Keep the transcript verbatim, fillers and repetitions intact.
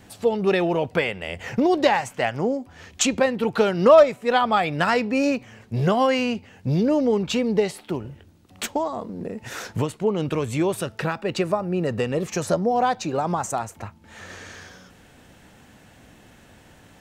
fonduri europene. Nu de astea, nu? Ci pentru că noi, firea mai naibii, noi nu muncim destul. Doamne, vă spun, într-o zi o să crape ceva în mine de nervi și o să mor aci la masa asta.